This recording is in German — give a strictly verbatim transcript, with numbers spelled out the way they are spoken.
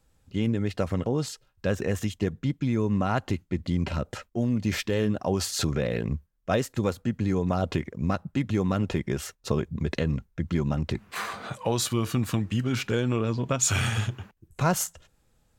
gehen nämlich davon aus, dass er sich der Bibliomatik bedient hat, um die Stellen auszuwählen. Weißt du, was Bibliomatik, Ma, Bibliomantik ist? Sorry, mit N, Bibliomantik. Auswürfen von Bibelstellen oder sowas? Passt.